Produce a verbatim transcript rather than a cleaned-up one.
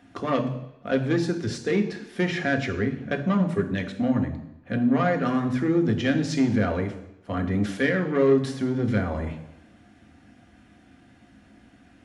Club, I visit the State Fish Hatchery at Mumford next morning and ride on through the Genesee Valley, finding fair roads through the valley.